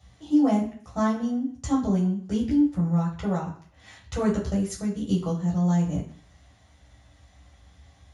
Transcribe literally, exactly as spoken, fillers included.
He went climbing, tumbling, leaping from rock to rock, toward the place where the eagle had alighted.